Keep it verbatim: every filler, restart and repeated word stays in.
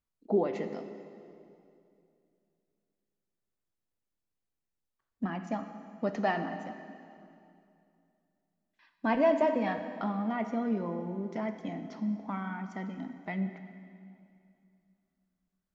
裹着的。麻酱，我特别爱麻酱。麻酱加点嗯辣椒油，加点葱花，加点反正